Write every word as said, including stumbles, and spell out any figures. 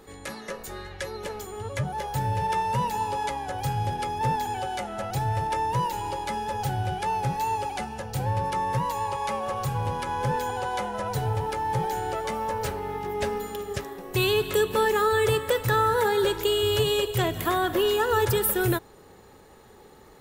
एक पौराणिक काल की कथा भी आज सुना।